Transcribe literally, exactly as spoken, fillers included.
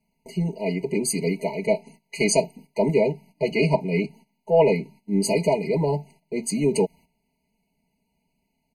天涯亦都表示理解㗎。其實咁樣係幾合理，過嚟唔使隔離啊嘛，你只要做